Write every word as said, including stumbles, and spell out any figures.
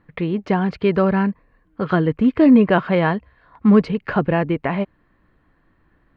Lottery جانچ کے دوران غلطی کرنے کا خیال مجھے گھبرا دیتا ہے۔